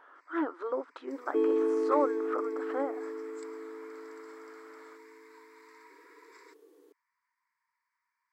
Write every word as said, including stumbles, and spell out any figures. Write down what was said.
I have loved you like a son from the first.